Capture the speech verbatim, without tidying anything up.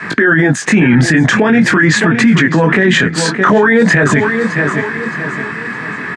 experienced teams in twenty-three strategic locations. Corient has a